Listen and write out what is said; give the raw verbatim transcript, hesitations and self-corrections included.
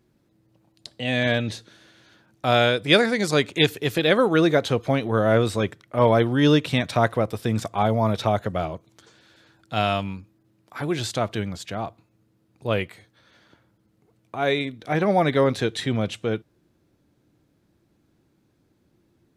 And uh, the other thing is, like, if, if it ever really got to a point where I was like, oh, I really can't talk about the things I want to talk about, um, I would just stop doing this job. Like, I, I don't want to go into it too much, but